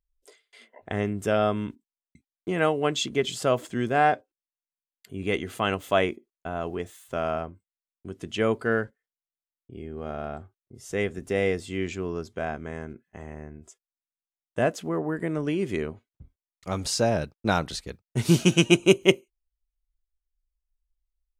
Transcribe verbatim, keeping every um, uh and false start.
And, um, you know, once you get yourself through that, you get your final fight uh, with uh, with the Joker. You uh, you save the day as usual as Batman, and that's where we're gonna leave you. I'm sad. No, I'm just kidding.